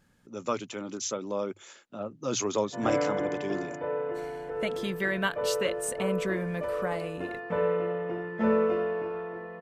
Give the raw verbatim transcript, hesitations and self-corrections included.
The voter turnout is so low, uh, those results may come in a bit earlier. Thank you very much. That's Andrew McRae.